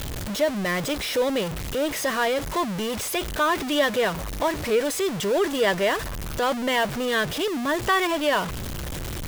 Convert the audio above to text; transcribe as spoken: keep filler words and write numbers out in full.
जब magic show में एक सहायक को बीच से काट दिया गया और फिर उसे जोड़ दिया गया, तब मैं अपनी आंखें मलता रह गया।